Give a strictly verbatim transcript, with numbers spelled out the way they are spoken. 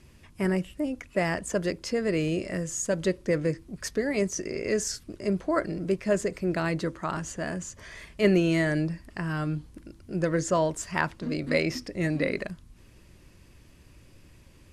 And I think that subjectivity as subjective experience is important because it can guide your process. In the end, um, the results have to be based in data.